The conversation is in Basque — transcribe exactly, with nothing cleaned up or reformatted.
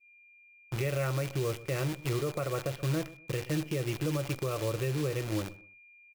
Gerra amaitu ostean, Europar Batasunak presentzia diplomatikoa gorde du eremuan.